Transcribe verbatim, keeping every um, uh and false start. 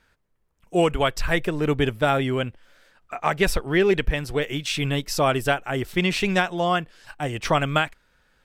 Or do I take a little bit of value? And I guess it really depends where each unique site is at. Are you finishing that line? Are you trying to max